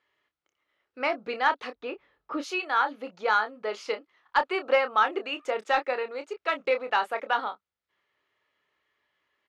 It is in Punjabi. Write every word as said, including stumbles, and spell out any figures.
ਮੈਂ ਬਿਨਾਂ ਥੱਕੇ ਖੁਸ਼ੀ ਨਾਲ ਵਿਗਿਆਨ, ਦਰਸ਼ਨ ਅਤੇ ਬ੍ਰਹਿਮੰਡ ਦੀ ਚਰਚਾ ਕਰਨ ਵਿੱਚ ਘੰਟੇ ਬਿਤਾ ਸਕਦਾ ਹਾਂ।